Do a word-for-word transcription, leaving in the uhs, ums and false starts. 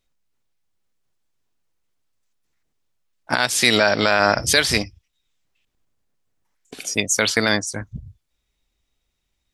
Ah, sí, la, la Cersei. Sí, Cersei Lannister.